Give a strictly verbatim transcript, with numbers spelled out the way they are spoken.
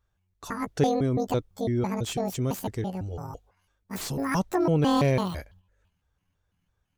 カート夢を見たっていう話をしましたけれども、その後もね、